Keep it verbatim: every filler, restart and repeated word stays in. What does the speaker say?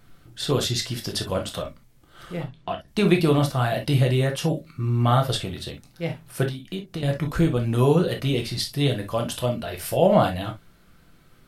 så at sige skiftet til grøn strøm. Ja. Og det er jo vigtigt at understrege, at det her det er to meget forskellige ting. Ja. Fordi et, det er, at du køber noget af det eksisterende grøn strøm, der i forvejen er,